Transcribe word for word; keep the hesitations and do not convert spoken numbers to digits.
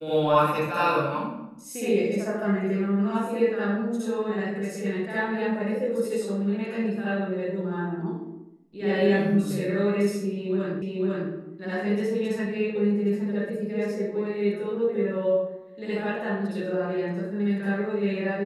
como aceptado, ¿no? Sí, exactamente, no, no acierta mucho, las expresiones cambian, parece pues eso, muy mecanizado en vez de humano, ¿no? Y hay algunos Ujú. errores y bueno, la gente se piensa que con inteligencia artificial se puede todo, pero le falta mucho todavía. Entonces me encargo de dar